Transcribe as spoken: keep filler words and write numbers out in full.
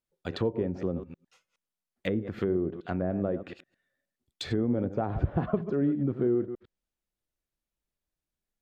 I took insulin, ate the food, and then like two minutes after, after eating the food,